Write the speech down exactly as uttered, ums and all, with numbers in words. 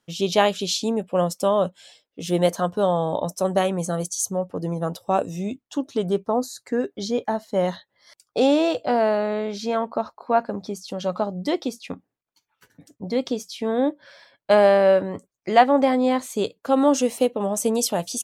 J'y ai déjà réfléchi, mais pour l'instant, euh, je vais mettre un peu en, en stand-by mes investissements pour deux mille vingt-trois, vu toutes les dépenses que j'ai à faire. Et euh, j'ai encore quoi comme question ? J'ai encore deux questions. Deux questions. Euh, l'avant-dernière, c'est comment je fais pour me renseigner sur la fiscalité